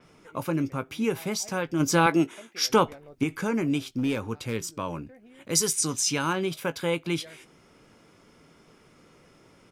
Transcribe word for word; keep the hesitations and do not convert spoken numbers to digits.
auf einem Papier festhalten und sagen, stopp, wir können nicht mehr Hotels bauen. Es ist sozial nicht verträglich,